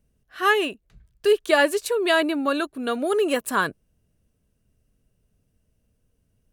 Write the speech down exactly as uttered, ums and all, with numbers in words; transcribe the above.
ہے، تُہۍ کیازِ چھِوٕ میٛانہ مُلک نموٗنہٕ یژھان؟